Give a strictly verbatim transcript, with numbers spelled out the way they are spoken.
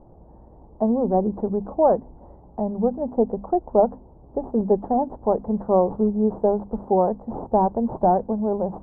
And we're ready to record. And we're going to take a quick look. This is the transport controls. We've used those before to stop and start when we're listening.